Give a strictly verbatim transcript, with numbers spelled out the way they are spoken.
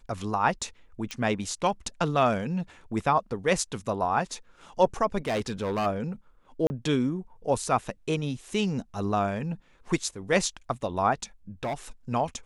of light, which may be stopped alone without the rest of the light, or propagated alone, or do or suffer anything alone, which the rest of the light doth not